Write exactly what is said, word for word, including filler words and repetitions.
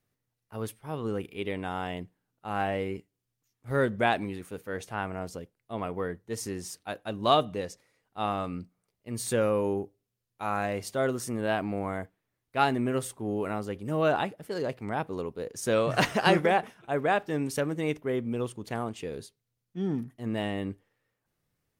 I was probably like eight or nine. I heard rap music for the first time, and I was like, oh my word, this is, I, I love this. Um, and so I started listening to that more, got into middle school, and I was like, you know what, I, I feel like I can rap a little bit. So I rap, I rapped in seventh and eighth grade middle school talent shows. Mm. And then